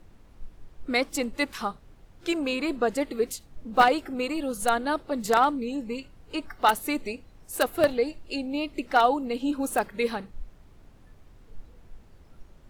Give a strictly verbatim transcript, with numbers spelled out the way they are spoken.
ਮੈਂ ਚਿੰਤਤ ਹਾਂ ਕਿ ਮੇਰੇ ਬਜਟ ਵਿੱਚ ਬਾਈਕ ਮੇਰੇ ਰੋਜ਼ਾਨਾ ਪੰਜਾਹ ਮੀਲ ਦੇ ਇੱਕ ਪਾਸੇ 'ਤੇ ਸਫ਼ਰ ਲਈ ਇੰਨੇ ਟਿਕਾਊ ਨਹੀਂ ਹੋ ਸਕਦੇ ਹਨ।